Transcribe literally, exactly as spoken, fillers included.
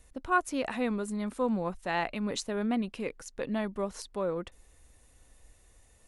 The party at home was an informal affair in which there were many cooks but no broth spoiled.